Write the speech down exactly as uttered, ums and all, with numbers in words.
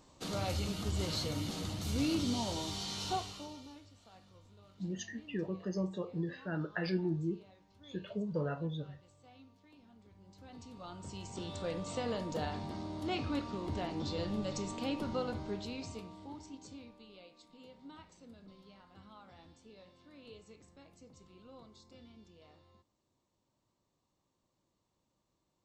Riding position. Read more. Une sculpture représentant une femme agenouillée se trouve dans la roseraie. twenty-one c c twin cylinder liquid cooled engine that is capable of producing forty-two b h p of maximum. The Yamaha M T oh three is expected to be launched in India.